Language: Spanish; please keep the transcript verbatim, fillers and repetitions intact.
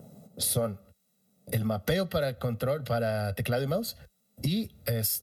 son el mapeo para control, para teclado y mouse, y es